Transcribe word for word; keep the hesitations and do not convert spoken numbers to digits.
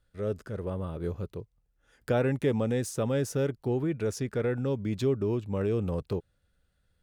રદ કરવામાં આવ્યો હતો કારણ કે મને સમયસર કોવિડ રસીકરણનો બીજો ડોઝ મળ્યો નહોતો.